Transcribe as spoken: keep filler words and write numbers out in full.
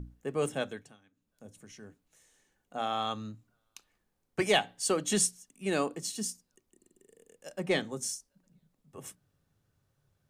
They both have their time. That's for sure. Um, but yeah, so just, you know, it's just, again, let's,